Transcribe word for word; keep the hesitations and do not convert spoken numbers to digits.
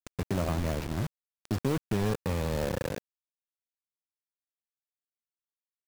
leur engagement. C'est sûr que euh,